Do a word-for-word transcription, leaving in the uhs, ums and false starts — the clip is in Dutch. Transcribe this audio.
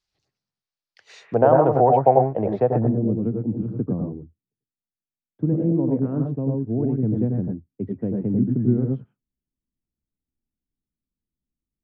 We namen de voorsprong en ik zette hem onder druk om terug te komen. Toen hij eenmaal weer aansloot, hoorde ik hem zeggen: ik spreek geen Luxemburgs,